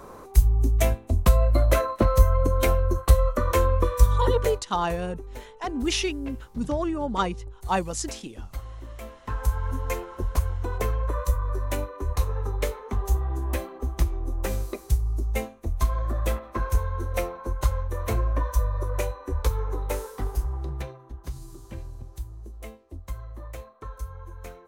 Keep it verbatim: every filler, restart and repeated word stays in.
Horribly tired and wishing with all your might I wasn't here.